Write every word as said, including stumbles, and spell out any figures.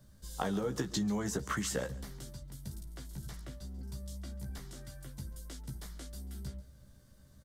I load the denoiser preset.